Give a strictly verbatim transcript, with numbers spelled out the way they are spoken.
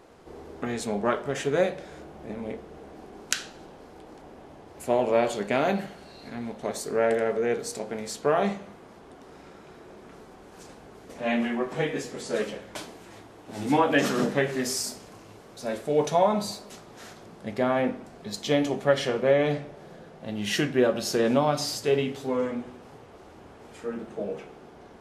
reasonable brake pressure there. Then we fold it out again, and we'll place the rag over there to stop any spray. And we repeat this procedure. And you might need to repeat this, say, four times. Again, just gentle pressure there, and you should be able to see a nice steady plume through the port.